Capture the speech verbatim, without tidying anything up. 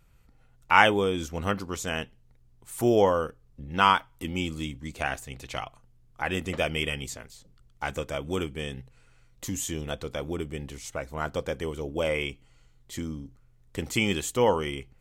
I was one hundred percent for not immediately recasting T'Challa. I didn't think that made any sense. I thought that would have been too soon. I thought that would have been disrespectful. And I thought that there was a way to continue the story